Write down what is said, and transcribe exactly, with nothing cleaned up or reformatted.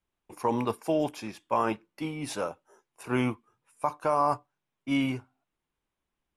From the forties by Deezer through Fakar-e